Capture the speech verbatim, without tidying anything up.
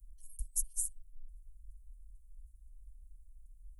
Say so.